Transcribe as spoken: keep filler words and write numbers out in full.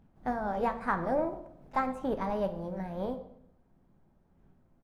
เอ่ออยากถามเรื่องการฉีดอะไรอย่างนี้ไหม